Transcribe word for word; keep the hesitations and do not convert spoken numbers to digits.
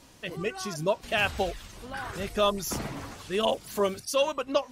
if Mitch is not careful. Here comes the ult from Solo, but not